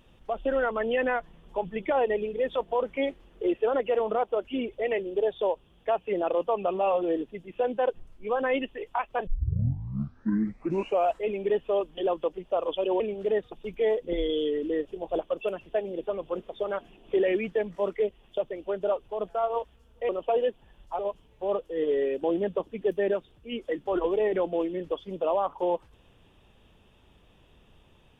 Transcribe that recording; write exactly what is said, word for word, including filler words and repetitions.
Va a ser una mañana complicada en el ingreso porque eh, se van a quedar un rato aquí en el ingreso, casi en la rotonda al lado del City Center, y van a irse hasta el cruza el ingreso de la autopista Rosario, el ingreso, así que eh, le decimos a las personas que están ingresando por esta zona que la eviten porque ya se encuentra cortado en Buenos Aires, algo por eh, movimientos piqueteros y el polo obrero, movimientos sin trabajo,